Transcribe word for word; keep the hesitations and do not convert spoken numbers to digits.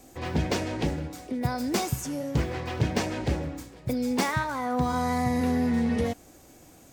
And I miss you. And now I wonder.